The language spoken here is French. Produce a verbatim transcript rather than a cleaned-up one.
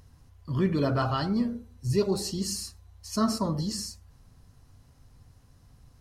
Rue de la Baragne, zéro six, cinq cent dix